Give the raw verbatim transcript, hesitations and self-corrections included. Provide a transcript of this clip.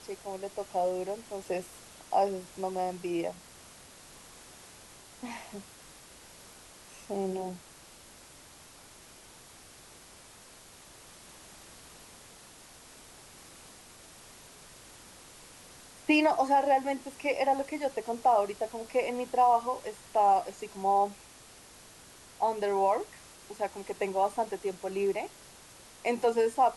Sí, como le toca duro, entonces a veces no me da envidia. Sí, no. Sí, no, o sea, realmente es que era lo que yo te contaba ahorita, como que en mi trabajo está, estoy como underwork, o sea, como que tengo bastante tiempo libre. Entonces estaba